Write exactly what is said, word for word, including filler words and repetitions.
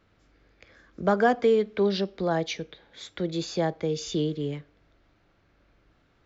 богатые тоже плачут сто десятая серия